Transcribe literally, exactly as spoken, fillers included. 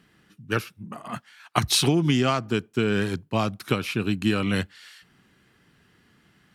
יש, עצרו מיד את, את ברד כאשר הגיע ל...